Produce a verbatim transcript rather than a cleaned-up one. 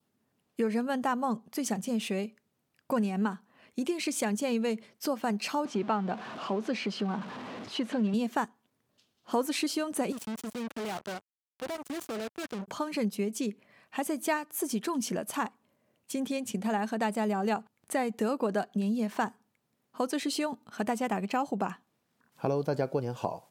有人问大梦最想见谁？过年嘛，一定是想见一位做饭超级棒的猴子师兄啊，去蹭年夜饭。猴子师兄在疫情期间可了得，不但解锁了各种烹饪绝技，还在家自己种起了菜。今天请他来和大家聊聊在德国的年夜饭。猴子师兄和大家打个招呼吧。Hello， 大家过年好，